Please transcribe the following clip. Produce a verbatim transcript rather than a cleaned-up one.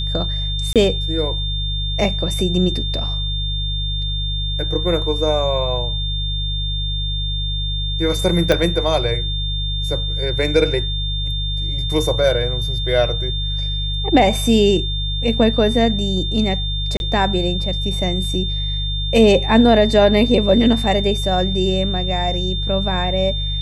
Ecco, se Sì, io- ecco, sì, dimmi tutto. è proprio una cosa ti va a stare mentalmente male, sap- eh, vendere le- il tuo sapere, non so spiegarti. Eh beh, sì, è qualcosa di inaccettabile in certi sensi e hanno ragione che vogliono fare dei soldi e magari provare